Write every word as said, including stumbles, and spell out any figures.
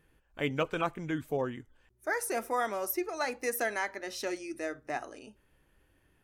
Ain't nothing I can do for you. First and foremost, people like this are not going to show you their belly.